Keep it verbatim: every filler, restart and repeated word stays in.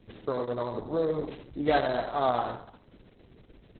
throwing it on the blue. You gotta uh,